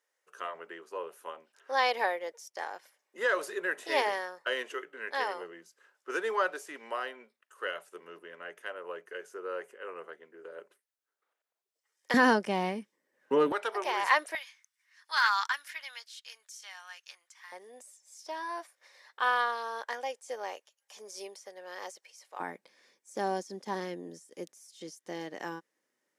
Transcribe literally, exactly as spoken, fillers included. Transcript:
comedy. It was a lot of fun. Lighthearted stuff. Yeah, it was entertaining. Yeah. I enjoyed entertaining oh. movies. But then he wanted to see Minecraft, the movie, and I kind of like, I said, I, I don't know if I can do that. Oh, okay. Well, what type okay, of movies? I'm pretty, well, I'm pretty much into, like, intense stuff. Uh, I like to, like, consume cinema as a piece of art. So sometimes it's just that uh,